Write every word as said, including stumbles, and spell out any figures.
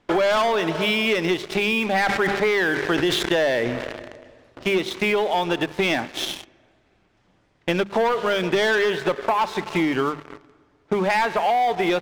well and he and his team have prepared for this day, he is still on the defense. In the courtroom, there is the prosecutor who has all the